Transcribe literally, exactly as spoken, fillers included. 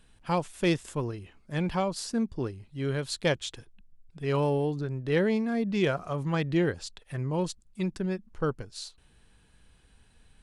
How faithfully and how simply you have sketched it, the old and daring idea of my dearest and most intimate purpose.